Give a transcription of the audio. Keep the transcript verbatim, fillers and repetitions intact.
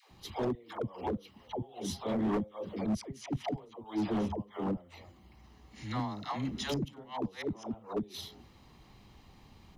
No, I'm just two more legs.